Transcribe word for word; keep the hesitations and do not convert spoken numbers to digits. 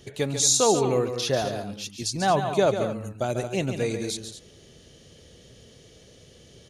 The Solar Challenge is now governed by the innovators